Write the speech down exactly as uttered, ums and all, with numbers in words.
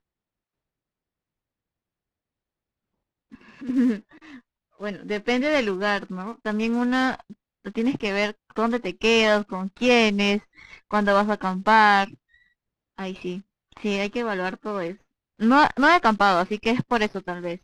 Bueno, depende del lugar, ¿no? También una, tienes que ver dónde te quedas, con quiénes, cuándo vas a acampar. Ahí sí, sí, hay que evaluar todo eso. No, no he acampado, así que es por eso tal vez.